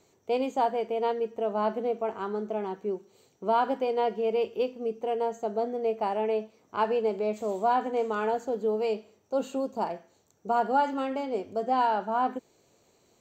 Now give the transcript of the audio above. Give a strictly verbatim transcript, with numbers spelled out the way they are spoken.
તેની સાથે તેના મિત્ર વાઘને પણ આમંત્રણ આપ્યું. વાઘ તેના ઘેરે એક મિત્રના સંબંધને કારણે આવીને બેઠો. વાઘને માણસો જોવે તો શું થાય, ભાગવા જ માંડે ને બધા. વાઘ